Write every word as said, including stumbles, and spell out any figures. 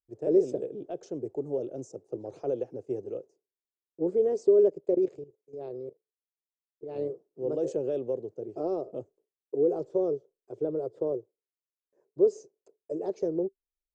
بالتالي الاكشن بيكون هو الانسب في المرحله اللي احنا فيها دلوقتي. وفي ناس يقول لك التاريخي يعني يعني والله شغال برضه التاريخي. اه, آه. والاطفال، افلام الاطفال. بص الاكشن ممكن